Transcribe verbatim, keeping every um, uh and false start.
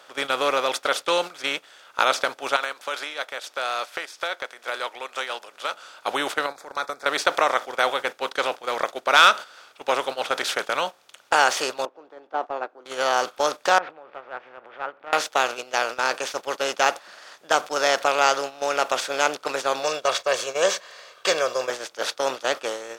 coordinadora dels Tres Tombs, i ara estem posant èmfasi a aquesta festa que tindrà lloc l'onze i el dotze. Avui ho fem en format d'entrevista, però recordeu que aquest podcast el podeu recuperar. Suposo que molt satisfeta, no? Ah, sí, molt contenta per l'acollida del podcast. Moltes gràcies a vosaltres per brindar-me aquesta oportunitat de poder parlar d'un món apassionant com és el món dels traginers, que no només dels Tres Tombs, eh, que